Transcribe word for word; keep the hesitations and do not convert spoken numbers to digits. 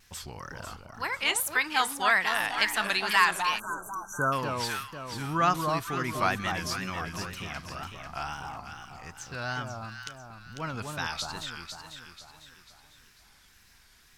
Florida. Where is Spring Hill, Florida, if somebody was asking? So, so roughly forty-five minutes north of Tampa. Um, it's um, one of the fastest